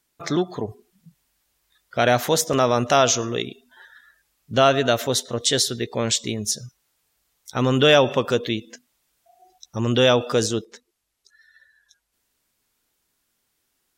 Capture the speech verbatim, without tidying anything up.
lucru care a fost în avantajul lui David a fost procesul de conștiință. Amândoi au păcătuit, amândoi au căzut.